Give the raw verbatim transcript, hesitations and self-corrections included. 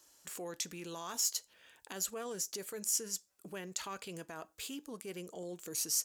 for to be lost, as well as differences when talking about people getting old versus